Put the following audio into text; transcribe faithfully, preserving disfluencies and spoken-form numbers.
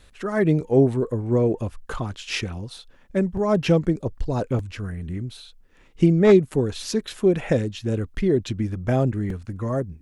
striding over a row of conch shells and broad-jumping a plot of geraniums, he made for a six-foot hedge that appeared to be the boundary of the garden.